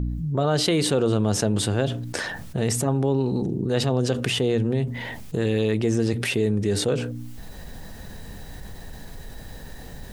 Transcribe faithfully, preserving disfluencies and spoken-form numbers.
Bana şey sor o zaman sen bu sefer. Ee, İstanbul yaşanılacak bir şehir mi? Ee, gezilecek bir şehir mi diye sor.